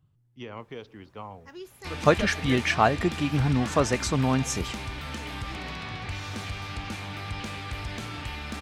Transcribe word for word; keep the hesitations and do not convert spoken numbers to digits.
Heute spielt Schalke gegen Hannover sechsundneunzig.